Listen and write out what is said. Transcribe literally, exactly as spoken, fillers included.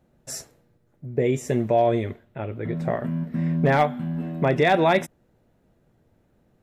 bass and volume out of the guitar. Now, my dad likes